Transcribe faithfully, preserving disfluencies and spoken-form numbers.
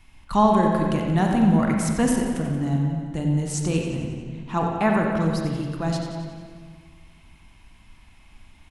Calder could get nothing more explicit from them than this statement, however closely he questioned.